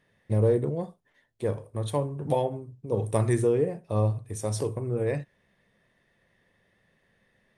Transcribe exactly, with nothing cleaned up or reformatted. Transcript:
Nghèo đây đúng không? Kiểu nó cho bom nổ toàn thế giới ấy, ờ, để xóa sổ con người ấy.